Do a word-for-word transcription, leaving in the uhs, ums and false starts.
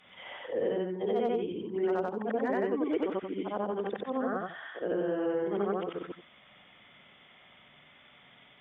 lei mi ha accompagnato così che fossi diciamo una persona eh, non molto